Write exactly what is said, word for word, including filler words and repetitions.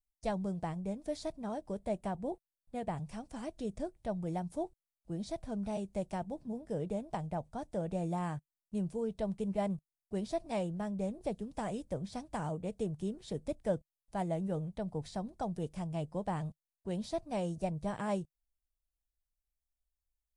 Chào mừng bạn đến với sách nói của tê ca Book, nơi bạn khám phá tri thức trong mười lăm phút. Quyển sách hôm nay tê ca Book muốn gửi đến bạn đọc có tựa đề là Niềm vui trong kinh doanh. Quyển sách này mang đến cho chúng ta ý tưởng sáng tạo để tìm kiếm sự tích cực và lợi nhuận trong cuộc sống công việc hàng ngày của bạn. Quyển sách này dành cho ai?